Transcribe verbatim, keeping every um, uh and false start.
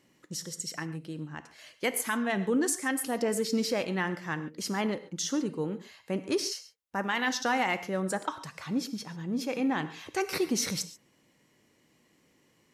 nicht richtig angegeben hat. Jetzt haben wir einen Bundeskanzler, der sich nicht erinnern kann. Ich meine, Entschuldigung, wenn ich bei meiner Steuererklärung sage, ach, da kann ich mich aber nicht erinnern, dann kriege ich richtig